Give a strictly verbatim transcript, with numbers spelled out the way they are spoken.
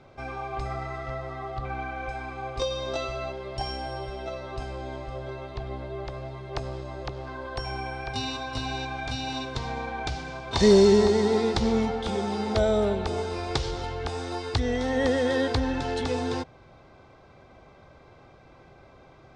Didn't you know? Didn't